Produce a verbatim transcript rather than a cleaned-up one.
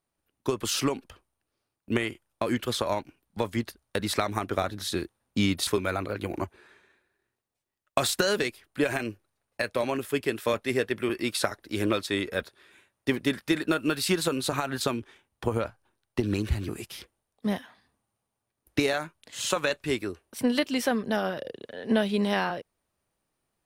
gået på slump med at ytre sig om, hvorvidt at islam har en berettigelse i et fod med alle andre religioner. Og stadigvæk bliver han af dommerne frikendt for, at det her, det blev ikke sagt i henhold til, at det, det, det, når, når de siger det sådan, så har det lidt som, prøv at høre, det mente han jo ikke. Ja. Det er så vatpikket. Sådan lidt ligesom, når, når hende her